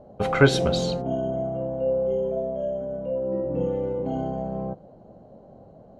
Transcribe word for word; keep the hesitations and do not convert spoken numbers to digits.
of Christmas.